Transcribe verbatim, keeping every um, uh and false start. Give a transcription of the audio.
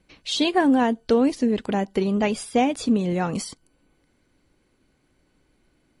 chegam a dois vírgula trinta e sete milhões.